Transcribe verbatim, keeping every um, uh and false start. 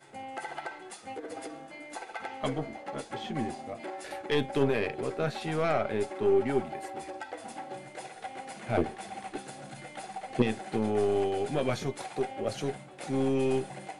あ、僕、趣味ですか？えっとね、私は、えっと、料理ですね。はい。えっと、まあ、和食と、和食